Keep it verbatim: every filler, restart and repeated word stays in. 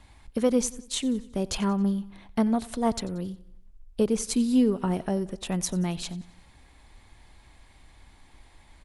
If it is the truth they tell me, and not flattery, it is to you I owe the transformation.